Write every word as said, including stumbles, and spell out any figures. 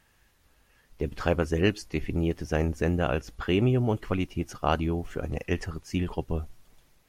Der Betreiber selbst definierte seinen Sender als Premium- und Qualitätsradio für eine ältere Zielgruppe.